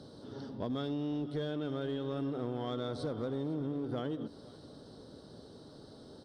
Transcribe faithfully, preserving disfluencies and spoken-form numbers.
ومن كان مريضا أو على سفر فعدة